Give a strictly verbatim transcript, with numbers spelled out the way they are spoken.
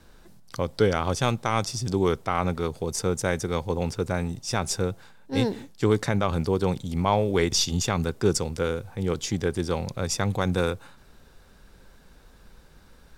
哦，对啊，好像大家其实如果搭那个火车，在这个活动车站下车，嗯，就会看到很多这种以猫为形象的各种的很有趣的这种呃相关的